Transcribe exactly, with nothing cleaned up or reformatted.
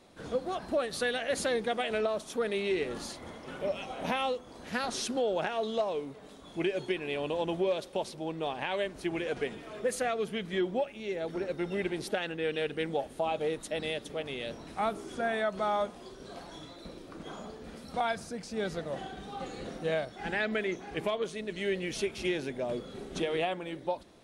At what point, say, let's say we go back in the last twenty years, how how small, how low would it have been in here on, on the worst possible night? How empty would it have been? Let's say I was with you, what year would it have been? We would have been standing here and there would have been, what, five here, ten here, twenty here? I'd say about five, six years ago. Yeah. And how many, if I was interviewing you six years ago, Jerry, how many boxes